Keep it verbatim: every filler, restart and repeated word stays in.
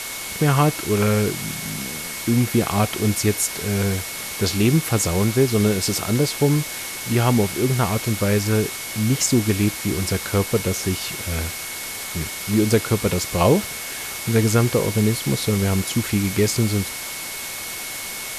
mehr hat oder irgendwie Art uns jetzt äh, das Leben versauen will, sondern es ist andersrum. Wir haben auf irgendeine Art und Weise nicht so gelebt, wie unser Körper das sich, äh, wie unser Körper das braucht, unser gesamter Organismus, sondern wir haben zu viel gegessen, sind